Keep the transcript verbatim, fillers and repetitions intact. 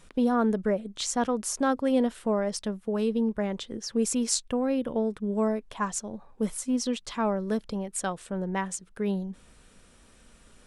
beyond the bridge, settled snugly in a forest of waving branches, we see storied old Warwick Castle, with Caesar's Tower lifting itself from the massive green.